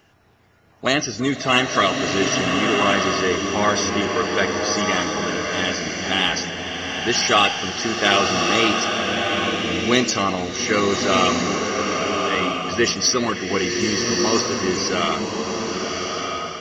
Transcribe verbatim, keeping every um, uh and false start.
Lance's new time trial position utilizes a far steeper effective seat angle than it has in the past. This shot from two thousand eight, wind tunnel, shows um, a position similar to what he's used for most of his uh,